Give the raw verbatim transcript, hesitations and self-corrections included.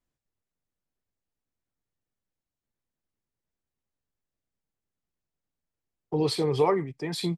O Luciano Zogby? Tenho sim.